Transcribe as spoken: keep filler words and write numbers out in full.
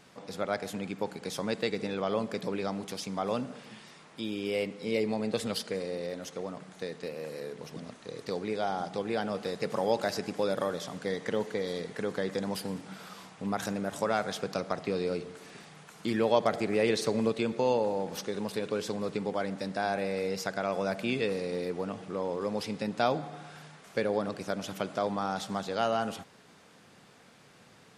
Es verdad que es un equipo que, que somete, que tiene el balón, que te obliga mucho sin balón. Y, en, y hay momentos en los que, en los que bueno, te, te, pues bueno, te, te obliga, te obliga, no, te, te provoca ese tipo de errores, aunque creo que creo que ahí tenemos un, un margen de mejora respecto al partido de hoy. Y luego a partir de ahí el segundo tiempo, pues que hemos tenido todo el segundo tiempo para intentar eh, sacar algo de aquí, eh, bueno, lo, lo hemos intentado, pero bueno, quizás nos ha faltado más, más llegada. Nos ha...